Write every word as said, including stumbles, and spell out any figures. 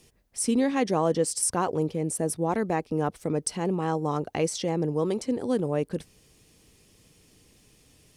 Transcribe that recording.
Senior hydrologist Scott Lincoln says water backing up from a ten-mile-long ice jam in Wilmington, Illinois could